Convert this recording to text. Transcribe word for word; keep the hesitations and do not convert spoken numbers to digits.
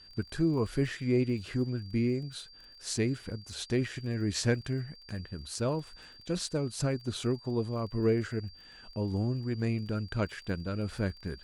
The two officiating human beings, safe at the stationary center, and himself, just outside the circle of operation, alone remained untouched and unaffected.